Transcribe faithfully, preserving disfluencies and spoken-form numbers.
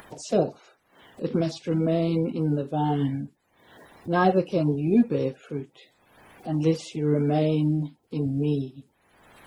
itself. It must remain in the vine. Neither can you bear fruit unless you remain in me.